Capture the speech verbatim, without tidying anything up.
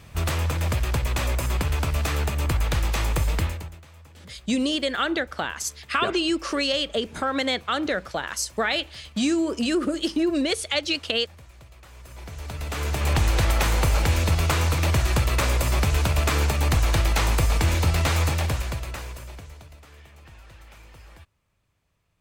You need an underclass. How yep. do you create a permanent underclass, right? You you you miseducate.